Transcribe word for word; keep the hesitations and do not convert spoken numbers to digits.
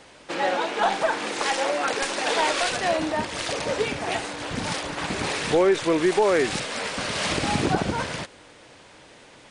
Boys will be boys.